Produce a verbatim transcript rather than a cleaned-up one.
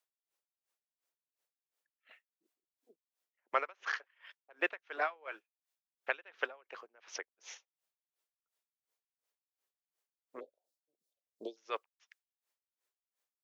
ما انا بس خ... خليتك في الاول خليتك في الاول تاخد نفسك بس. بالظبط.